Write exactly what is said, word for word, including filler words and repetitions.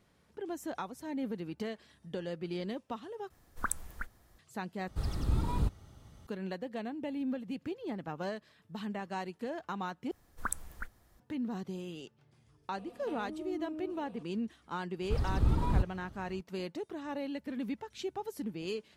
ප්‍රමස අවසානයේ වන විට ඩොලර් බිලියන පහළොවක් සංඛ්‍යාත කරන ලද ගණන් බැලීම්වලදී පෙනී යන බව භාණ්ඩාගාරික අමාත්‍ය පෙන්වා දෙයි. අධික රාජ්‍ය වියදම් පෙන්වා දෙමින් ආණ්ඩුවේ ආර්ථික කළමනාකාරීත්වයට ප්‍රහාර එල්ල කරන විපක්ෂය පවසනුවේ